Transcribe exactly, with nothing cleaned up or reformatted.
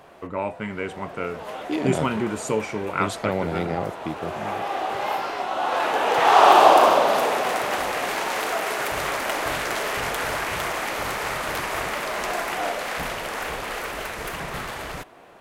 golfing. They just want the yeah. they just want to do the social they aspect. Just kind of want to hang out with people. Yeah.